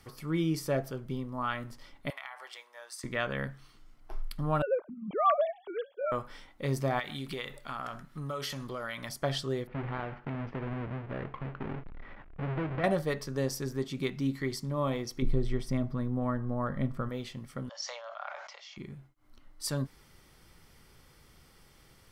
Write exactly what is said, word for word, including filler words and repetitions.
three sets of beam lines and averaging those together. And one of the is that you get um, motion blurring, especially if you have things that are moving very quickly. The big benefit to this is that you get decreased noise because you're sampling more and more information from the same amount of tissue. So